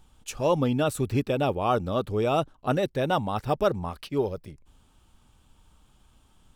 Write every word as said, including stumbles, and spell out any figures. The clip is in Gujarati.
છ મહિના સુધી તેના વાળ ન ધોયા અને તેના માથા પર માખીઓ હતી.